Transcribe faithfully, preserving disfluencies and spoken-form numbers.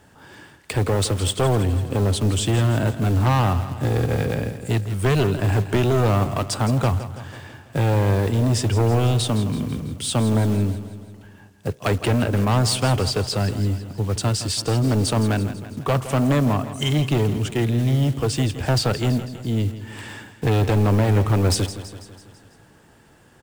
kan gøre sig forståelig, eller som du siger, at man har øh, et væld af billeder og tanker øh, inde i sit hoved, som, som man, og igen er det meget svært at sætte sig i Uvatasis sted, men som man godt fornemmer ikke måske lige præcis passer ind i øh, den normale konversation.